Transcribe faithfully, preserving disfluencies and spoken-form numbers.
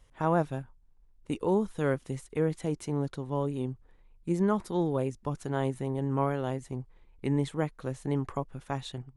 However, the author of this irritating little volume is not always botanizing and moralizing in this reckless and improper fashion.